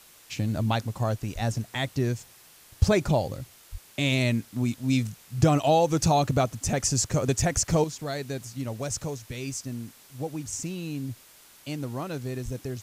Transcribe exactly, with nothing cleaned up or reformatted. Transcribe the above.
of Mike McCarthy as an active play caller. And we, we've done all the talk about the Texas, co- the Tex Coast, right? That's, you know, West Coast based. And what we've seen in the run of it is that there's